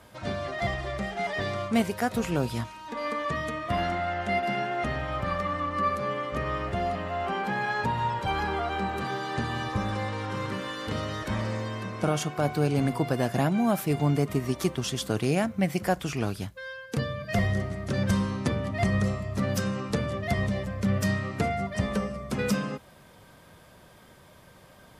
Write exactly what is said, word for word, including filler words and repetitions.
Με δικά τους λόγια. Πρόσωπα του ελληνικού πενταγράμμου αφηγούνται τη δική τους ιστορία με δικά τους λόγια.